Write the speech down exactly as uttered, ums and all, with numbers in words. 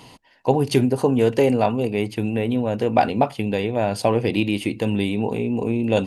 Có một cái chứng tôi không nhớ tên lắm về cái chứng đấy, nhưng mà tôi bạn ấy mắc chứng đấy và sau đấy phải đi điều trị tâm lý mỗi mỗi lần